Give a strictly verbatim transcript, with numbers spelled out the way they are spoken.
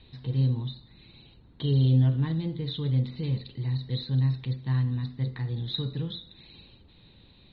queremos, que normalmente suelen ser las personas que están más cerca de nosotros,